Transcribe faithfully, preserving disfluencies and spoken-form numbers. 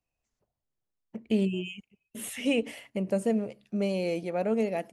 Y sí, entonces me, me llevaron el gatito